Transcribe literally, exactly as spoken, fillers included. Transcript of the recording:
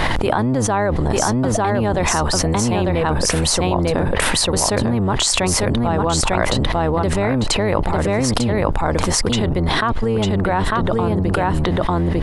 The undesirableness, the undesirableness of any other house in the same neighborhood for Sir Walter was certainly much strengthened by one part, by one part, a very material part, a very material part of the scheme, which had been happily and grafted on the beginning.